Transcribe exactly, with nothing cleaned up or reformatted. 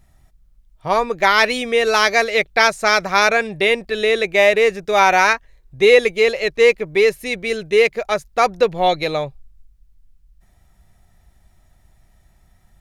हम गाड़ीमे लागल एकटा साधारण डेंट लेल गैरेज द्वारा देल गेल एतेक बेसी बिल देखि स्तब्ध भऽ गेलहुँ।